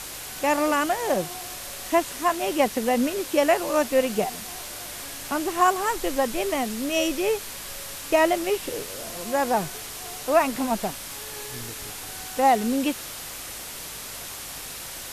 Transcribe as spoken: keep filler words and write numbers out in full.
yaralanıb, xəstəxanaya gətiriblər, milisiyələr ona görə gəlib. Ancaq hal-hazırda deməm, meydi gəlinmiş rəza, o enkomata. Bəli, Mingəçevir.